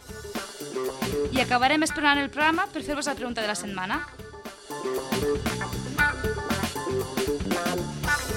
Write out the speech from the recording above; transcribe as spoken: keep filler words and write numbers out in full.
I acabarem explorant el programa per fer-vos la pregunta de la setmana.